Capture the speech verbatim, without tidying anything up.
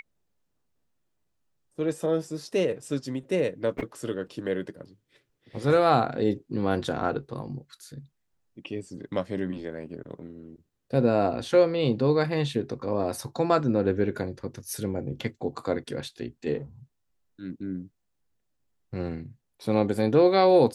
それ算出して、数値見て、納得するか決めるって感じ。それは、ワンチャンあるとは思う、普通に。ケースで、まあ、フェルミじゃないけど。うん、ただ、正味、動画編集とかは、そこまでのレベル感に到達するまでに結構かかる気はしていて。うんうん。うん。その別に動画を